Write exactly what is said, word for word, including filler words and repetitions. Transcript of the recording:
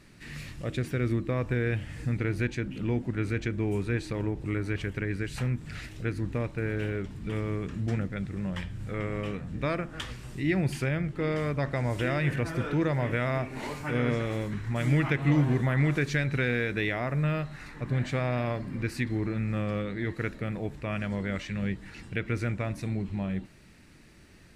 Aceste rezultate între zece, locurile zece douăzeci sau locurile zece treizeci sunt rezultate uh, bune pentru noi. Uh, dar e un semn că dacă am avea infrastructură, am avea uh, mai multe cluburi, mai multe centre de iarnă, atunci, desigur, în, eu cred că în opt ani am avea și noi reprezentanță mult mai